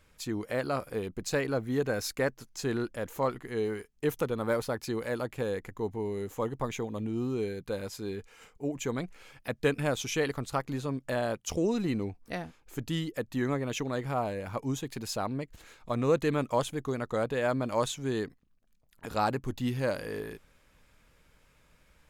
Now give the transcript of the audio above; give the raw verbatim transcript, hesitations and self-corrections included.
alder øh, betaler via deres skat til, at folk øh, efter den erhvervsaktive alder kan, kan gå på øh, folkepension og nyde øh, deres øh, otium, ikke? At den her sociale kontrakt ligesom er troet lige nu, ja. Fordi at de yngre generationer ikke har, øh, har udsigt til det samme, ikke? Og noget af det, man også vil gå ind og gøre, det er, at man også vil rette på de her... Øh,